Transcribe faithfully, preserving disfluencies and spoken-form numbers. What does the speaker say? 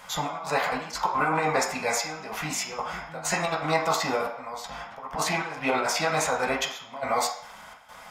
Sumamos de Jalisco abrió una investigación de oficio de señalamientos ciudadanos por posibles violaciones a derechos humanos